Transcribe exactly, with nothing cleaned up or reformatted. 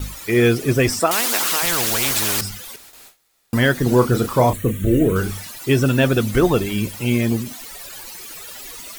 is is a sign that higher wages for American workers across the board is an inevitability, and